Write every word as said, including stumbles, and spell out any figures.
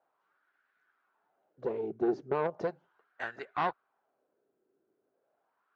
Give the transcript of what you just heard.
They dismounted and the ox